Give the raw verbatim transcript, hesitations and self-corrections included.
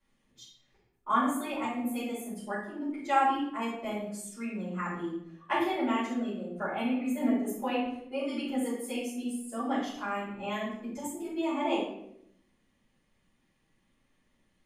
Honestly, I can say this since working with Kajabi, I have been extremely happy. I can't imagine leaving for any reason at this point, mainly because it saves me so much time and it doesn't give me a headache.